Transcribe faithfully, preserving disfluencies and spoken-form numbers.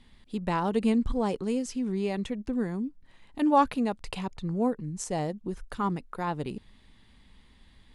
He bowed again politely as he re-entered the room, and walking up to Captain Wharton, said with comic gravity,